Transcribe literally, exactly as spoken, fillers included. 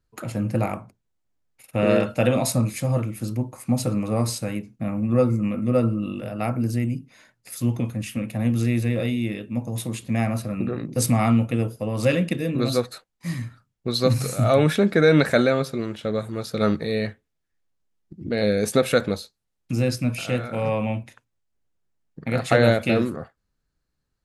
عشان تلعب. امم. فتقريبا أصلا شهر الفيسبوك في مصر المزرعة السعيدة، يعني لولا لولا الألعاب اللي زي دي الفيسبوك ما كانش كان هيبقى زي زي أي موقع تواصل اجتماعي مثلا تسمع عنه كده وخلاص، زي لينكد إن مثلا. بالظبط. بالظبط، او مش لينكد ان، نخليها مثلا شبه مثلا ايه، آه، سناب شات مثلا. زي سناب شات، اه آه، ممكن، حاجات شبه حاجة كده. فاهم.